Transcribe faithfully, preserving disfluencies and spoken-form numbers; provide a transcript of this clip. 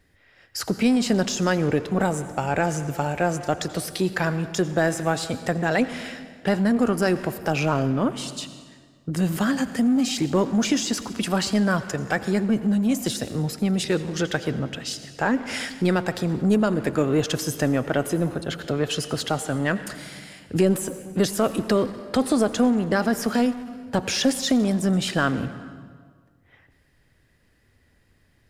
Skupienie się na trzymaniu rytmu, raz, dwa, raz, dwa, raz, dwa, czy to z kijkami, czy bez właśnie i tak dalej, pewnego rodzaju powtarzalność wywala te myśli, bo musisz się skupić właśnie na tym, tak? I jakby, no nie jesteś, mózg nie myśli o dwóch rzeczach jednocześnie, tak? Nie ma takiej, nie mamy tego jeszcze w systemie operacyjnym, chociaż kto wie, wszystko z czasem, nie? Więc wiesz co, i to, to co zaczęło mi dawać, słuchaj, ta przestrzeń między myślami.